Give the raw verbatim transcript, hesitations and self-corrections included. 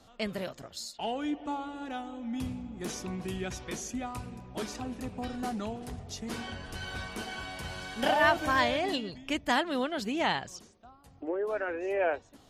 entre otros. Hoy para mí es un día especial, hoy saldré por la noche. Rafael, ¿qué tal? Muy buenos días. Muy buenos días.